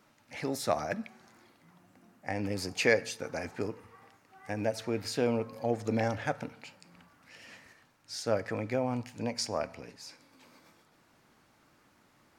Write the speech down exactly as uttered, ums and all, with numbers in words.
hillside, and there's a church that they've built, and that's where the Sermon of the Mount happened. So can we go on to the next slide, please?